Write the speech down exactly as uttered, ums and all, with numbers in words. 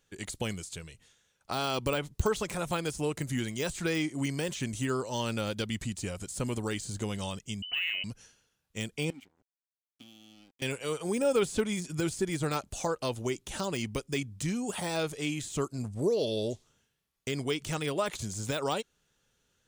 explain this to me. Uh, but I personally kind of find this a little confusing. Yesterday, we mentioned here on uh, W P T F that some of the races going on in and Andrew. And we know those cities, those cities are not part of Wake County, but they do have a certain role in Wake County elections. Is that right?